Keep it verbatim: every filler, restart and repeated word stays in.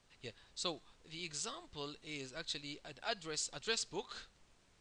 Yeah. So the example is actually an address address book.